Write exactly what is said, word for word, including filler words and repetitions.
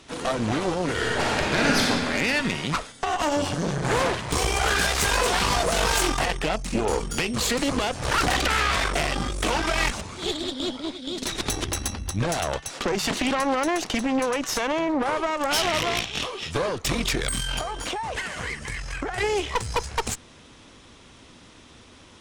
A new owner. That's from Annie. Uh-oh. Pack up your big city butt and go back. Now, place your feet on runners, keeping your weight centered. Blah, blah, blah, blah, blah. They'll teach him. Okay. Ready?